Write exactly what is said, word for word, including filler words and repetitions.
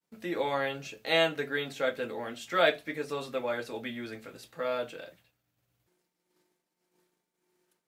the orange, and the green striped and orange striped, because those are the wires that we'll be using for this project.